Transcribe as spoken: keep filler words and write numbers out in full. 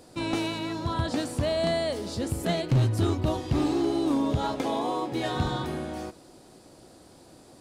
Et moi je sais, je sais que tout concourt à mon bien.